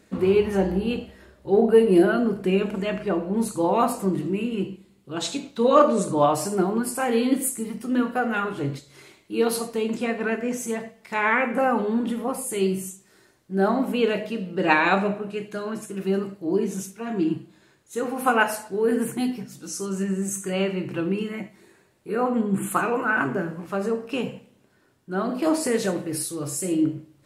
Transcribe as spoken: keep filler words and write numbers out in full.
deles ali, ou ganhando tempo, né? Porque alguns gostam de mim, eu acho que todos gostam, senão não estaria inscrito no meu canal, gente. E eu só tenho que agradecer a cada um de vocês. Não vir aqui brava porque estão escrevendo coisas pra mim. Se eu vou falar as coisas, né, que as pessoas às vezes escrevem pra mim, né? Eu não falo nada, vou fazer o quê? Não que eu seja uma pessoa sem